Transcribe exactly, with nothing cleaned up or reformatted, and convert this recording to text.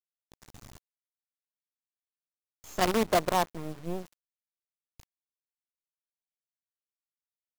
салют обратно угу